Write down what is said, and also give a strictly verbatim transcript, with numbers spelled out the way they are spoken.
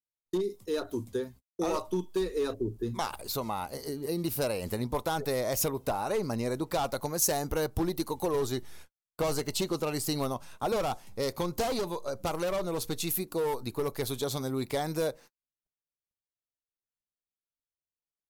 Sì, e a tutte. O a tutte e a tutti. Ma insomma è, è indifferente, l'importante è salutare in maniera educata come sempre, politicocolosi, cose che ci contraddistinguono. Allora eh, con te io parlerò nello specifico di quello che è successo nel weekend